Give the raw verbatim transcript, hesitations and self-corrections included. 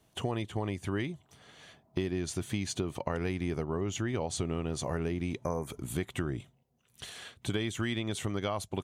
twenty twenty-three. It is the feast of Our Lady of the Rosary, also known as Our Lady of Victory. Today's reading is from the Gospel